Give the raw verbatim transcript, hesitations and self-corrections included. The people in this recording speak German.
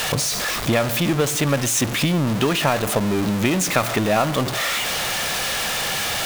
Wir haben viel über das Thema Disziplin, Durchhaltevermögen, Willenskraft gelernt und